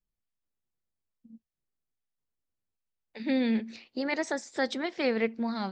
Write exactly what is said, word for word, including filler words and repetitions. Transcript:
हुँ, ये मेरा सच सच में फ़ेवरेट मुहावरा